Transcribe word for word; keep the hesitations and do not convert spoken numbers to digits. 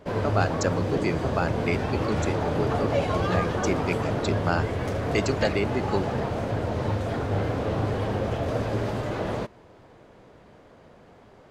Các bạn chào mừng quý vị và các bạn đến với câu chuyện của buổi tối ngày hôm nay trên kênh Chuyện Ma. Để chúng ta đến với câu